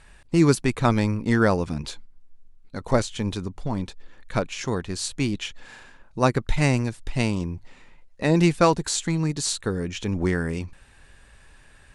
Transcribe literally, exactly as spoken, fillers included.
He was becoming irrelevant. A question to the point cut short his speech, like a pang of pain, and he felt extremely discouraged and weary.